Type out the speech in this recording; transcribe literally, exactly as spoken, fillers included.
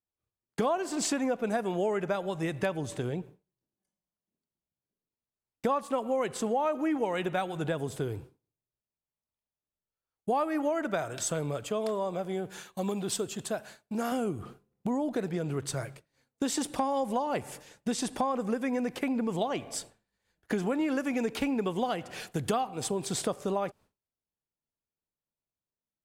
God isn't sitting up in heaven worried about what the devil's doing. God's not worried. So why are we worried about what the devil's doing? Why are we worried about it so much? Oh, I'm having a, I'm under such attack. No, we're all going to be under attack. This is part of life. This is part of living in the kingdom of light. Because when you're living in the kingdom of light, the darkness wants to stuff the light.